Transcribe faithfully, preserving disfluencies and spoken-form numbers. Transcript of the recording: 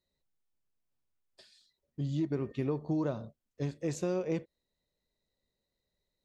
Oye, pero qué locura. Es- eso es